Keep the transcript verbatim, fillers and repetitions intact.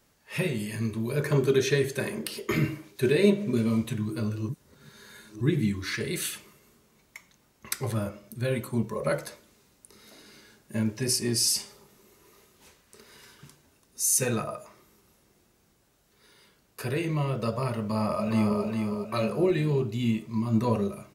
Hey, and welcome to the shave tank. Today we're going to do a little review shave of a very cool product, and this is Sella Crema da Barba al Olio di Mandorla.